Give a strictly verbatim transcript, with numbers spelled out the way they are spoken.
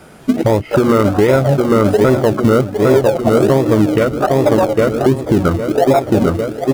En chemin vert, chemin cinquante-neuf, cinquante-neuf, cent vingt-quatre, cent vingt-quatre, Escoudin, Escoudin.